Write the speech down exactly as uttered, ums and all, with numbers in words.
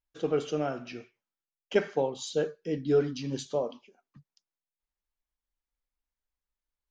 questo personaggio, che forse è di origine storica.